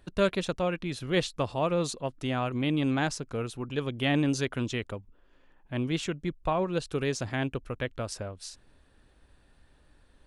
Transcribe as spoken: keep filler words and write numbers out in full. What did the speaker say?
The Turkish authorities wished the horrors of the Armenian massacres would live again in Zikr and Jacob, and we should be powerless to raise a hand to protect ourselves.